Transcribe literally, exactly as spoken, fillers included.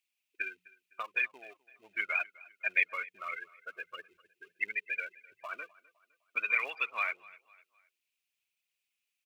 Because some people will do that and they both know that they're both interested, even if they don't define it. But there are also times